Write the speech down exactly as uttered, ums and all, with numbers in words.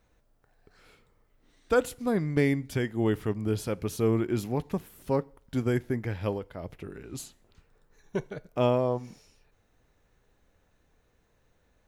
That's my main takeaway from this episode is what the fuck do they think a helicopter is? um,